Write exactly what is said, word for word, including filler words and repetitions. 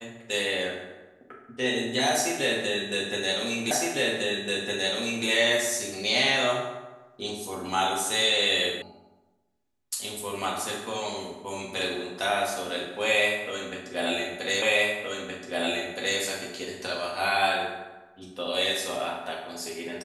de, de ya así de, de, de tener un inglés, de, de, de tener un inglés sin miedo, informarse, informarse con, con preguntas sobre el puesto, investigar a la empresa, investigar a la empresa que quieres trabajar y todo eso hasta conseguir